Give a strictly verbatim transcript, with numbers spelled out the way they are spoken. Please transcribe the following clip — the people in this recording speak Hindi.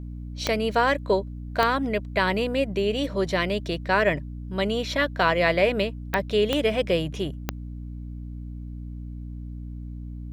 शनिवार को, काम निपटाने में देरी हो जाने के कारण, मनीषा कार्यालय में, अकेली रह गई थी.